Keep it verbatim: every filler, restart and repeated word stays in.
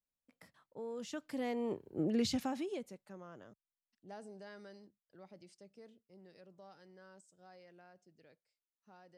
وشكرا لشفافيتك كمان. لازم دائما الواحد يفتكر إنه إرضاء الناس غاية لا تدرك. هذا